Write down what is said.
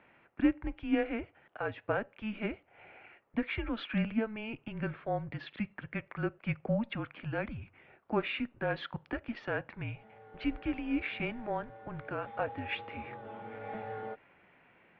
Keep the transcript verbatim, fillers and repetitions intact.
प्रयत्न किया है। आज बात की है दक्षिण ऑस्ट्रेलिया में इंगलफॉर्म डिस्ट्रिक्ट क्रिकेट क्लब के कोच और खिलाड़ी कौशिक दासगुप्ता के साथ में, जिनके लिए शेन वॉर्न उनका आदर्श थे।